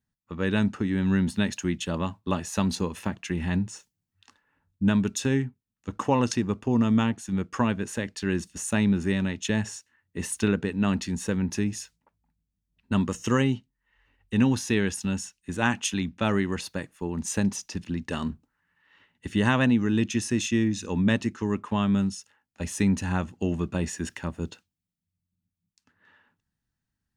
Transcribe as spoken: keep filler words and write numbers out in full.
but they don't put you in rooms next to each other like some sort of factory hens. Number two, the quality of the porno mags in the private sector is the same as the N H S. It's still a bit nineteen seventies. Number three, in all seriousness, is actually very respectful and sensitively done. If you have any religious issues or medical requirements, they seem to have all the bases covered.